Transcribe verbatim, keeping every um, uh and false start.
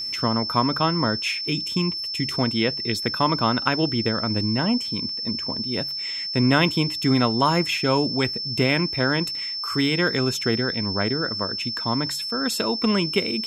Toronto Comic-Con, March eighteenth to twentieth is the Comic-Con. I will be there on the nineteenth and twentieth. The nineteenth, doing a live show with Dan Parent, creator, illustrator, and writer of Archie Comics' first openly gay